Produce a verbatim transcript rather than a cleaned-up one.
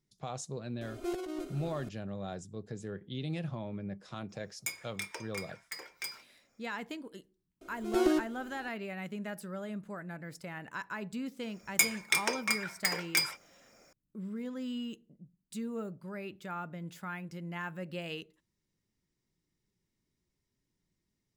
possible, and they're more generalizable because they're eating at home in the context of real life. Yeah, I think I love I love that idea, and I think that's really important to understand. I, I do think I think all of your studies really do a great job in trying to navigate